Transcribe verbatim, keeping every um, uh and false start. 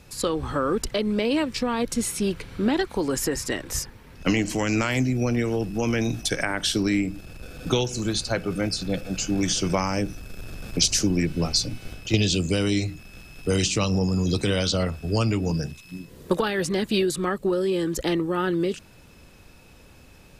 So hurt and may have tried to seek medical assistance. I mean, for a ninety-one-year-old woman to actually go through this type of incident and truly survive is truly a blessing. Gina's a very, very strong woman. We look at her as our Wonder Woman. McGuire's nephews, Mark Williams and Ron Mitchell,